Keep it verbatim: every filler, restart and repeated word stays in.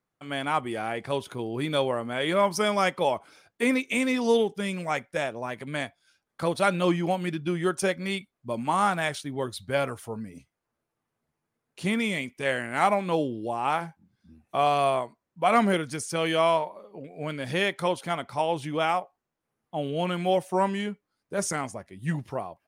man, I'll be all right. Coach cool. He know where I'm at. You know what I'm saying? Like, or any any little thing like that. Like, man, Coach, I know you want me to do your technique, but mine actually works better for me. Kenny ain't there, and I don't know why. Uh, but I'm here to just tell y'all, when the head coach kind of calls you out on wanting more from you, that sounds like a you problem.